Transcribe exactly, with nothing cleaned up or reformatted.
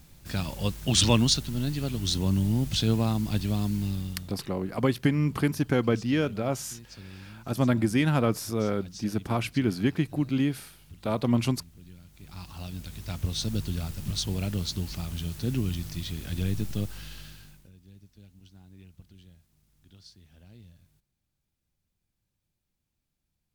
U Zvonu se to jmenuje, divadlo U Zvonu. Přeju vám, ať vám... Das glaube ich. Aber ich bin prinzipiell bei dir, dass, als man dann gesehen hat, als äh, diese paar Spiele es wirklich gut lief, da hatte man schon... A hlavně taky tá pro sebe, to děláte pro svou radost, doufám, že to je důležité, že a dělejte to, dělejte to jak možná neděl, protože kdo si hraje,